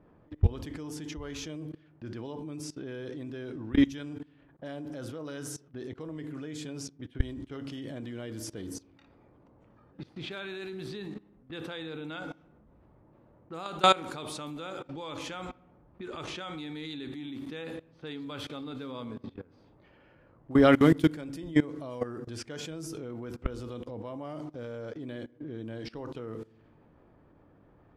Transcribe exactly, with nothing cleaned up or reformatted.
political situation, the developments uh, in the region, and as well as the economic relations between Turkey and the United States. İstişarelerimizin detaylarına daha dar kapsamda bu akşam bir akşam yemeğiyle birlikte Sayın Başkan'la devam edeceğiz. We are going to continue our discussions uh, with President Obama uh, in a in a shorter